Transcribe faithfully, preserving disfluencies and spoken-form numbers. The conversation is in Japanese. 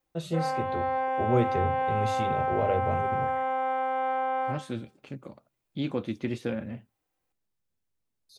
しんすけと覚えてる？ エムシー のお笑い番組の。あの人結構いいこと言ってる人だよね。